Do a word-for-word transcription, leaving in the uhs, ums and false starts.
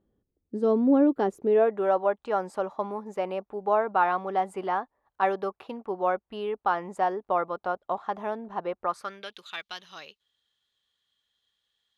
জম্মু আৰু কাশ্মীৰৰ দূৰৱৰ্তী অঞ্চলসমূহ যেনে পূবৰ বাৰামুলা জিলা আৰু দক্ষিণ-পূবৰ পীৰ পাঞ্জাল পৰ্বতত অসাধাৰণভাৱে প্ৰচণ্ড তুষাৰপাত হয়।